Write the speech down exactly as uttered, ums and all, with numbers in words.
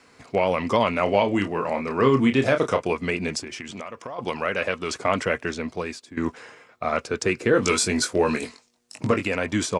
while I'm gone. Now, while we were on the road, we did have a couple of maintenance issues. Not a problem, right? I have those contractors in place to uh, to take care of those things for me. But again, I do